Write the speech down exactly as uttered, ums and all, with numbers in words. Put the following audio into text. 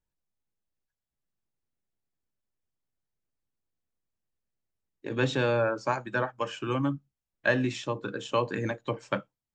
يا باشا صاحبي ده راح برشلونة، قال لي الشاطئ الشاطئ هناك تحفة.